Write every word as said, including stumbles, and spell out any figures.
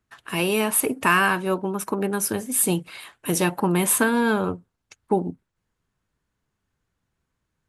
Aí é aceitável algumas combinações assim, mas já começa, tipo,